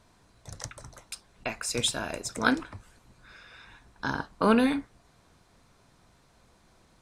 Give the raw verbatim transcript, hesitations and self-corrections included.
Exercise one. Uh, owner,